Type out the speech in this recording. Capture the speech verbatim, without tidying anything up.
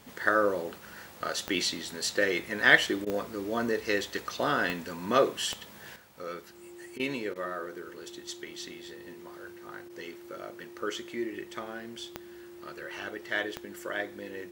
imperiled uh, species in the state, and actually one, the one that has declined the most of any of our other listed species in, in modern time. They've uh, been persecuted at times, uh, their habitat has been fragmented,